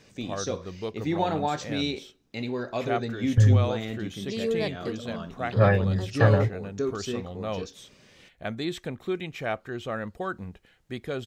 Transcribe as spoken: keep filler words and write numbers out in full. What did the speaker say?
fees. So if you want to watch me anywhere other than YouTube land, you can check me out on practical instruction and personal notes. And these concluding chapters are important because